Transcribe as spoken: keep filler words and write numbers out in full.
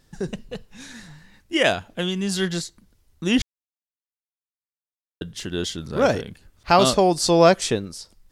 Yeah, I mean, these are just these traditions, I right. think. Household uh, selections.